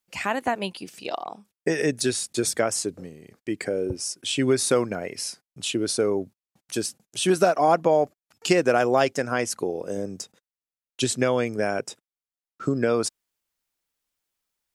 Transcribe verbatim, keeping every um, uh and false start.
How did that make you feel? It, it just disgusted me because she was so nice. She was so just, she was that oddball kid that I liked in high school. And just knowing that, who knows